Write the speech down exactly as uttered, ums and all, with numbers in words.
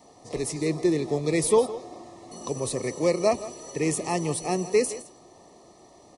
Presidente del Congreso, como se recuerda, tres años antes,